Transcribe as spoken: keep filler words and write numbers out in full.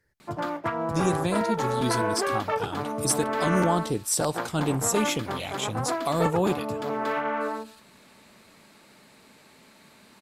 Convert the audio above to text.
The advantage of using this compound is that unwanted self-condensation reactions are avoided.